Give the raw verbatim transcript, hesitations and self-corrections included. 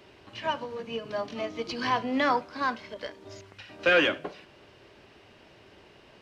The trouble with you, Milton, is that you have no confidence. Failure.